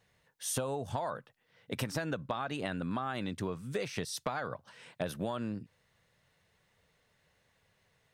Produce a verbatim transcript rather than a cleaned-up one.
so hard. It can send the body and the mind into a vicious spiral as one